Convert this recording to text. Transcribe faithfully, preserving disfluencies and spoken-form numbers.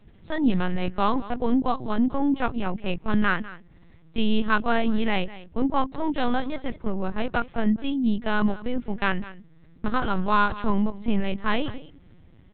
新移民嚟講，喺本國揾工作尤其困難。自下季以嚟，本國通脹率一直徘徊喺百分之二嘅目標附近。麥克林話：從目前嚟睇，